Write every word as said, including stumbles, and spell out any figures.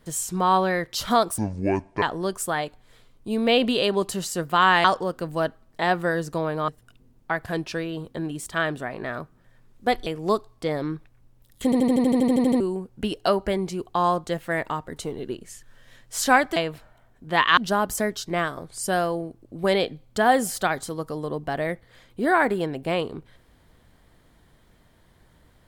the smaller chunks of what that looks like, you may be able to survive the outlook of whatever is going on with our country in these times right now. But it look dim, can be open to all different opportunities. Start the, the job search now. So when it does start to look a little better, you're already in the game.